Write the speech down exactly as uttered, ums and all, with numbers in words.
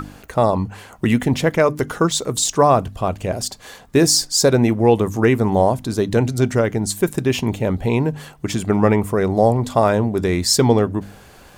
Com, where you can check out the Curse of Strahd podcast. This, set in the world of Ravenloft, is a Dungeons and Dragons fifth edition campaign, which has been running for a long time with a similar group